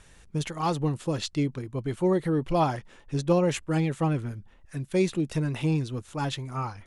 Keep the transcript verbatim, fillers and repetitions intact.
Mister Osborne flushed deeply, but before he could reply, his daughter sprang in front of him and faced Lieutenant Haynes with flashing eye.